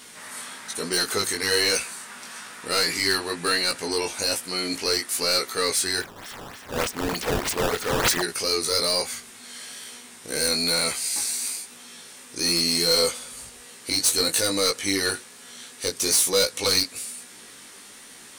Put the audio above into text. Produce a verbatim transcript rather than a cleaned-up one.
It's going to be our cooking area. Right here, we'll bring up a little half moon plate flat across here. Half moon plate flat across here to close that off. And uh, the uh, heat's going to come up here, hit this flat plate,